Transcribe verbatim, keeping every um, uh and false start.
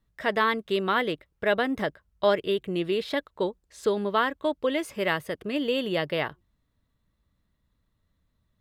खदान के मालिक, प्रबंधक और एक निवेशक को सोमवार को पुलिस हिरासत में ले लिया गया।